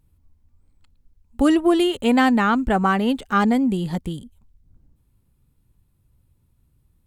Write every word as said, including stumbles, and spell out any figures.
બુલબુલી એના નામ પ્રમાણે જ આનંદી હતી.